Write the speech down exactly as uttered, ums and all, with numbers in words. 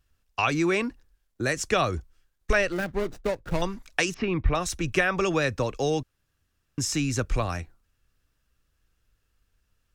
Are you in? Let's go. Play at ladbrokes dot com, eighteen plus, be gamble aware dot org, and C's apply.